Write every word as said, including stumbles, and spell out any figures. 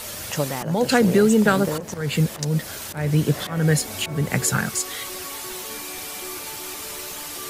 a multi-billion dollar corporation owned by the eponymous Cuban exiles.